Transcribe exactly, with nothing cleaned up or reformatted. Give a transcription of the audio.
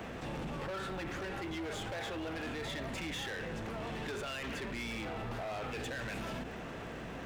personally printing you a special limited edition t-shirt designed to be uh, determined.